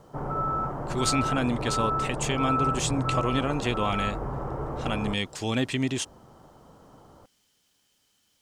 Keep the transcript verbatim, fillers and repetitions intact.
그것은 하나님께서 태초에 만들어주신 결혼이라는 제도 안에 하나님의 구원의 비밀이